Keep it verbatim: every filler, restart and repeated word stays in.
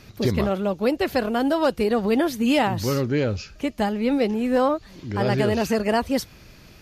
Pues que va? Nos lo cuente Fernando Botero. Buenos días. Buenos días. ¿Qué tal? Bienvenido Gracias. A la cadena SER. Gracias